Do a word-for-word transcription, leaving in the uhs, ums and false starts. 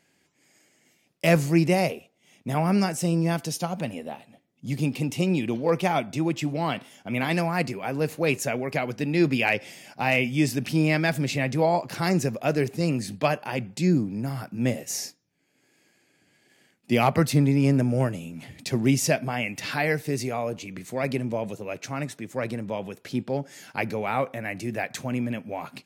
every day. Now, I'm not saying you have to stop any of that. You can continue to work out, do what you want. I mean, I know I do. I lift weights. I work out with the newbie. I, I use the P E M F machine. I do all kinds of other things, but I do not miss the opportunity in the morning to reset my entire physiology before I get involved with electronics, before I get involved with people. I go out and I do that twenty minute walk.